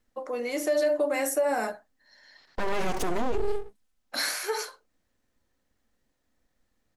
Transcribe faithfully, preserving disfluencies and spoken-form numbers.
A polícia já começa. Ah, eu também.